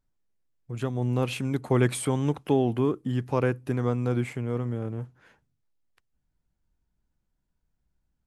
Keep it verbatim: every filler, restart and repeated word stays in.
Hocam onlar şimdi koleksiyonluk da oldu. İyi para ettiğini ben de düşünüyorum yani.